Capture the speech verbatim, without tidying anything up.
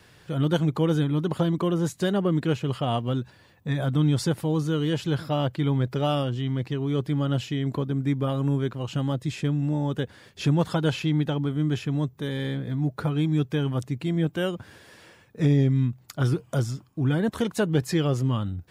אני לא יודע איך לקרוא לזה, לא יודע בכלל אם לקרוא לזה סצנה במקרה שלך, אבל אדון יוסף עוזר, יש לך קילומטראז' עם היכרויות עם אנשים, קודם דיברנו וכבר שמעתי שמות, שמות חדשים מתערבבים בשמות מוכרים יותר, ותיקים יותר. אז, אז אולי נתחיל קצת בציר הזמן.